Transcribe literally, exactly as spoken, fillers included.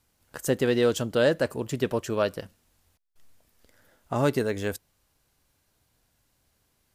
chcete vedieť, o čom to je, tak určite počúvajte. Ahojte, takže